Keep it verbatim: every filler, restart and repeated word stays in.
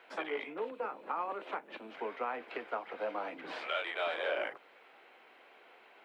And there's no doubt our attractions will drive kids out of their minds. ninety-nine X.